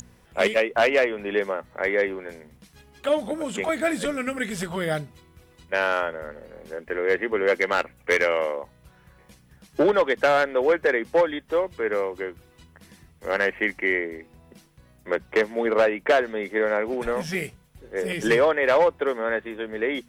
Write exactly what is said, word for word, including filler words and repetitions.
Ahí, ahí, ahí hay un dilema, ahí hay un... ¿Cómo, cómo, ¿Cuáles son los nombres que se juegan? No, no, no, no, te lo voy a decir porque lo voy a quemar, pero... Uno que está dando vuelta era Hipólito, pero que me van a decir que, que es muy radical, me dijeron algunos. Sí, eh, sí, León sí. Era otro, me van a decir soy mileísta.